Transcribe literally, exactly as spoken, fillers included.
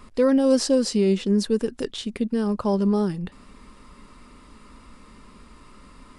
There were no associations with it that she could now call to mind.